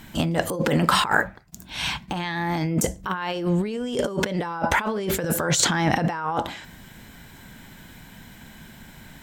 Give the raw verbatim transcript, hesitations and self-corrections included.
in open cart. And I really opened up probably for the first time about